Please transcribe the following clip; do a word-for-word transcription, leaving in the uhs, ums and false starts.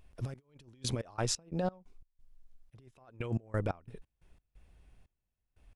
Am I going to lose my eyesight now? And he thought no more about it.